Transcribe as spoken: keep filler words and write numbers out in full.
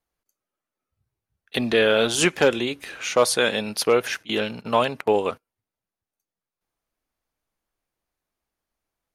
In der Super League schoss er in zwölf Spielen neun Tore.